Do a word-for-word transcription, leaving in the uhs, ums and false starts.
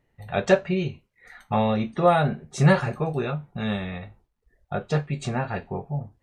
어차피 어, 이 또한 지나갈 거고요. 예, 어차피 지나갈 거고